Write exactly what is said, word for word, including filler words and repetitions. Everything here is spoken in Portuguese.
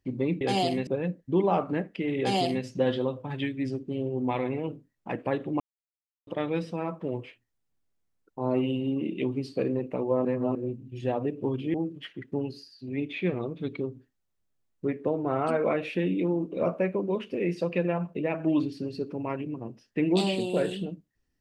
E bem, aqui na minha É, cidade, do lado, né? Porque aqui na minha é. cidade ela faz divisa com o Maranhão, aí para ir para atravessar a ponte. Aí eu vim experimentar o Guaraná já depois de acho que com uns vinte anos, foi que eu fui tomar, eu achei, eu, eu até que eu gostei, só que ele, a- ele abusa se você tomar demais. Tem gosto de chiclete, É, né?